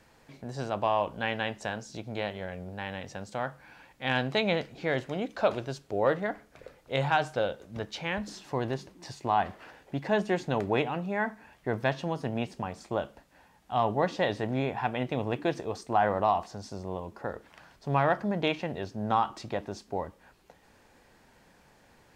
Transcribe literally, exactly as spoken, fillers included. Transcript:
And this is about ninety-nine cents. You can get at your ninety-nine cent store. And the thing here is when you cut with this board here, it has the, the chance for this to slide. Because there's no weight on here, your vegetables and meats might slip. Uh, worst yet is if you have anything with liquids, it will slide right off since this is a little curve. So my recommendation is not to get this board.